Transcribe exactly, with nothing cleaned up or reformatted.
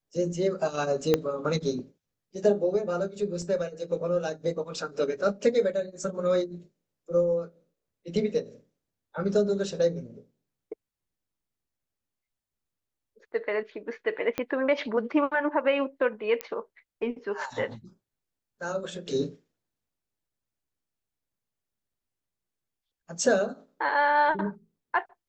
যে যে আহ, যে আহ, মানে কি, যে তার বউয়ের ভালো কিছু বুঝতে পারে যে কখনো লাগবে কখন শান্ত হবে, তার থেকে বেটার ইনসান মনে হয় পুরো পৃথিবীতে নেই। আমি তো অন্তত সেটাই মনে করি। বুঝতে পেরেছি, বুঝতে পেরেছি, তুমি বেশ বুদ্ধিমান ভাবেই উত্তর দিয়েছো এই হ্যাঁ, জোকসের। তা অবশ্য ঠিক। আচ্ছা, আহ তুমি- আচ্ছা,